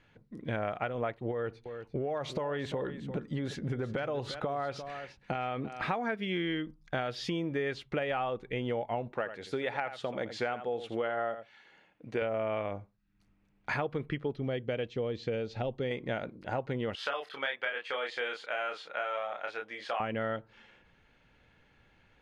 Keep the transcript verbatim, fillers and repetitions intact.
Uh, I don't like the word war stories, or but use the, the battle scars. Um, how have you uh, seen this play out in your own practice? Do you have some examples where the helping people to make better choices, helping uh, helping yourself to make better choices as uh, as a designer?